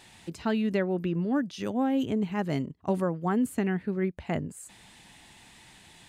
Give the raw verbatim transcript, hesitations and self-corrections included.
I tell you, there will be more joy in heaven over one sinner who repents